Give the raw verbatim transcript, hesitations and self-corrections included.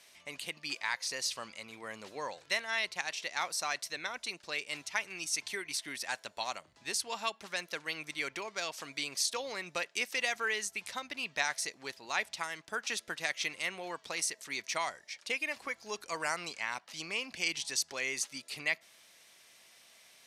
and can be accessed from anywhere in the world. Then I attached it outside to the mounting plate and tightened the security screws at the bottom. This will help prevent the Ring Video Doorbell from being stolen, but if it ever is, the company backs it with lifetime purchase protection and will replace it free of charge. Taking a quick look around the app, the main page displays the Connect